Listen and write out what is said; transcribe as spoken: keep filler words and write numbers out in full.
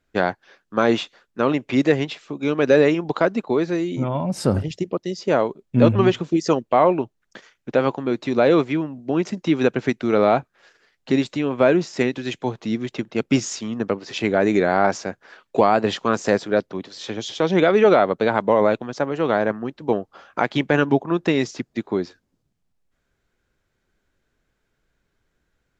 Já. Mas na Olimpíada a gente foi- ganhou medalha aí em um bocado de coisa e a Nossa. gente tem potencial. Da última vez Uhum. que eu fui em São Paulo, eu tava com meu tio lá e eu vi um bom incentivo da prefeitura lá, que eles tinham vários centros esportivos, tipo, tinha piscina para você chegar de graça, quadras com acesso gratuito. Você só só chegava e jogava, pegava a bola lá e começava a jogar, era muito bom. Aqui em Pernambuco não tem esse tipo de coisa.